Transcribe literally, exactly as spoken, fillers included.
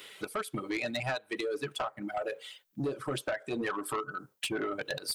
the first movie, and they had videos that were talking about it. Of course, back then they referred to it as